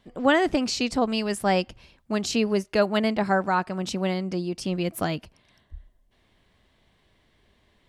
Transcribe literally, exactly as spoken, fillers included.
One of the things she told me was like when she was go went into Hard Rock and when she went into U T M B, it's like